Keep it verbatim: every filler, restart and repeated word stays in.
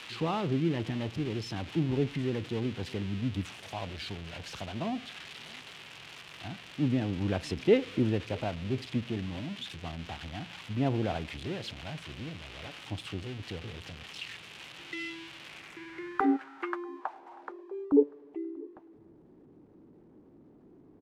Soit je dis l'alternative elle est simple, ou vous récusez la théorie parce qu'elle vous dit qu'il faut croire des choses extravagantes, hein, ou bien vous l'acceptez et vous êtes capable d'expliquer le monde, ce qui ne va même pas rien, ou bien vous la récusez, à ce moment-là, il faut dire, ben voilà, construisez une théorie alternative.